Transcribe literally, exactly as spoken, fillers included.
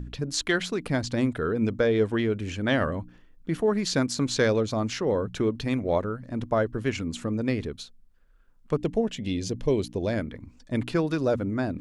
had scarcely cast anchor in the bay of Rio de Janeiro before he sent some sailors on shore to obtain water and buy provisions from the natives. But the Portuguese opposed the landing and killed eleven men.